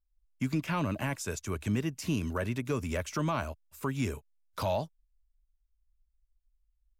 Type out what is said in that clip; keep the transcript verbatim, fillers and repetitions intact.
You can count on access to a committed team ready to go the extra mile for you. Call,